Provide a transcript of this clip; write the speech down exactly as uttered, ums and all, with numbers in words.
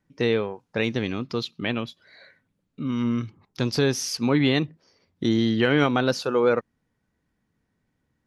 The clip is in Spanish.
veinte o treinta minutos, menos. Mm, entonces, muy bien. Y yo a mi mamá la suelo ver